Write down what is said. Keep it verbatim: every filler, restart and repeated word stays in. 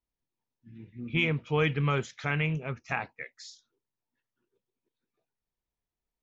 He employed the most cunning of tactics.